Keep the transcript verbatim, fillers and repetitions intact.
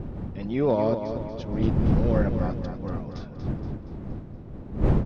And you ought to read more about the world.